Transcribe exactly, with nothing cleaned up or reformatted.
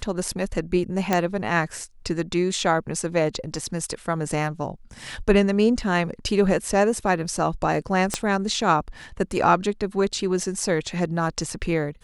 till the smith had beaten the head of an axe to the due sharpness of edge and dismissed it from his anvil. But in the meantime Tito had satisfied himself by a glance round the shop that the object of which he was in search had not disappeared.